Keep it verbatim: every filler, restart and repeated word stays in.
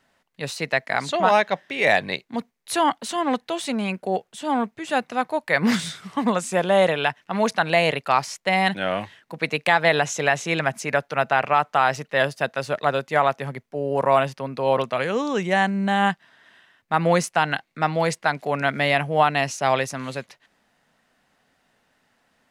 jos sitäkään. Se on mä, aika pieni. Mutta se on, se on ollut tosi niin kuin, se on ollut pysäyttävä kokemus olla siellä leirillä. Mä muistan leirikasteen, Joo. kun piti kävellä sillä silmät sidottuna tai rataa ja sitten jos sä laitat jalat johonkin puuroon ja se tuntuu oudolta, oli jännää. Mä muistan, mä muistan, kun meidän huoneessa oli semmoiset